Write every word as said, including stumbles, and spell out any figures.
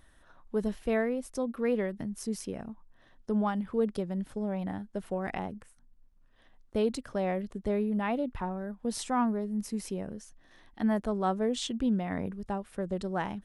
with a fairy still greater than Soussio, the one who had given Florina the four eggs. They declared that their united power was stronger than Soussio's, and that the lovers should be married without further delay.